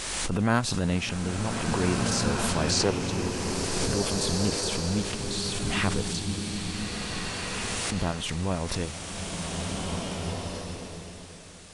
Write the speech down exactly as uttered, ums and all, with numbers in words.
For the mass of the nation does not degrade itself by servitude, but often submits from weakness, from habit, sometimes from loyalty.